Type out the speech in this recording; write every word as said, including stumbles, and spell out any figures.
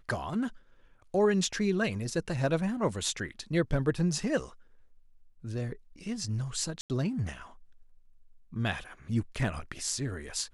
Gone? Orange Tree Lane is at the head of Hanover Street, near Pemberton's Hill. There is no such lane now. Madam, you cannot be serious.